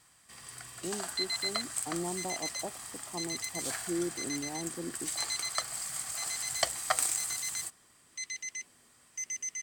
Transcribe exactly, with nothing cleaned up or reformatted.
In addition, a number of extra comics have appeared in random issues.